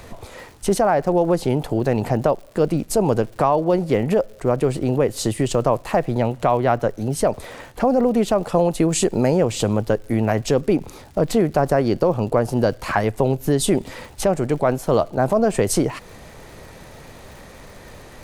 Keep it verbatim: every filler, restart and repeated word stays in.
接下来，透过卫星图带你看到各地这么的高温炎热，主要就是因为持续受到太平洋高压的影响。台湾的陆地上高空几乎是没有什么的云来遮蔽。而至于大家也都很关心的台风资讯，气象署就观测了南方的水汽。